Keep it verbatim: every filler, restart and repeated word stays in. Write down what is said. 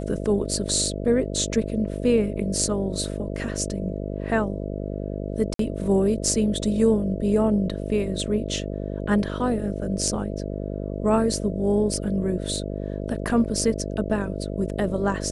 the thoughts of spirit-stricken fear in souls forecasting hell. The deep void seems to yawn beyond fear's reach, and higher than sight rise the walls and roofs that compass it about with everlasting